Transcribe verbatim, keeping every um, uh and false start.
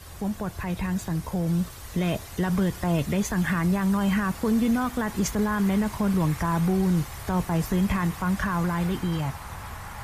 ความปลอดภัยทางสังคมและระเบิดแตกได้สังหารอย่างน้อยห้าคนอยู่นอกรัฐอิสลามในนครหลวงกาบูลต่อไปเชิญทานฟังข่าวรายละเอียด